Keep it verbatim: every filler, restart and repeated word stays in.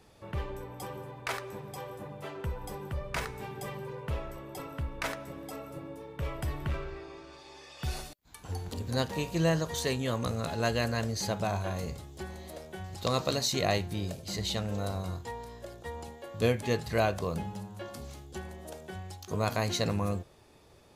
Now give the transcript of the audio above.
Nakikilala ko sa inyo ang mga alaga namin sa bahay. Ito nga pala si Ivy, isa siyang uh, bearded dragon. Kumakain siya ng mga